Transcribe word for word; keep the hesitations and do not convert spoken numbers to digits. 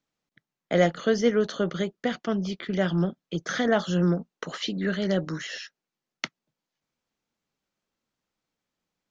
Elle a creusé l'autre brique perpendiculairement et très largement pour figurer la bouche.